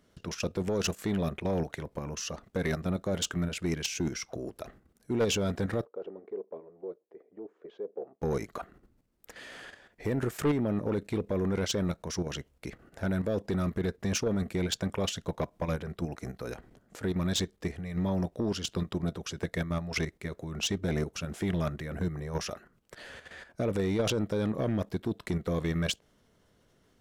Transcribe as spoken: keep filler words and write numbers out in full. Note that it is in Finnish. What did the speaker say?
tuossa The Voice of Finland laulukilpailussa perjantaina kahdeskymmenesviides syyskuuta. Yleisöäänten ratkaiseman kilpailun voitti Juffi Sepon poika. Henry Freeman oli kilpailun eräs ennakkosuosikki. Hänen valttinaan pidettiin suomenkielisten klassikkokappaleiden tulkintoja. Freeman esitti niin Mauno Kuusiston tunnetuksi tekemää musiikkia kuin Sibeliuksen Finlandian hymniosan. L V I-asentajan ammattitutkintoa viimeistä